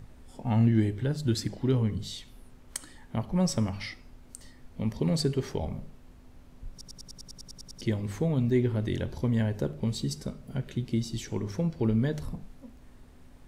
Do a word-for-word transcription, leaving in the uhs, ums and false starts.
en lieu et place de ces couleurs unies. Alors comment ça marche? En prenant cette forme, qui est en fond un dégradé, la première étape consiste à cliquer ici sur le fond pour le mettre